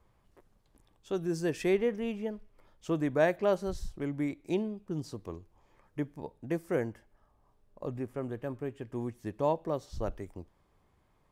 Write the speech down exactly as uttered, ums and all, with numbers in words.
So, this is a shaded region. So, the bioclasses will be in principle different or the from the temperature to which the top losses are taking.